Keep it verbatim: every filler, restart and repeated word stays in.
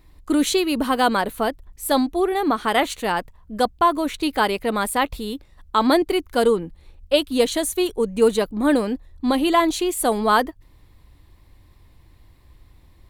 कृषी विभागामार्फत संपूर्ण महाराष्ट्रात गप्पागोष्टी कार्यक्रमासाठी आमंत्रित करून एक यशस्वी उद्योजक म्हणून महिलांशी संवाद